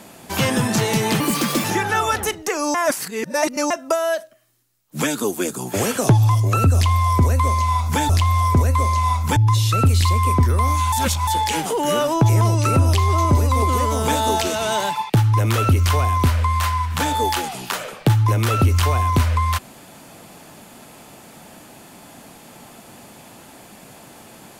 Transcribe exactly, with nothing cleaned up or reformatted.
You know what to do. That new butt. Wiggle, wiggle, wiggle, wiggle, wiggle, wiggle, wiggle. Shake it, shake it, girl. Wiggle, wiggle, wiggle, wiggle, wiggle, wiggle, wiggle. Now make it clap. Wiggle, wiggle, wiggle. Now make it clap.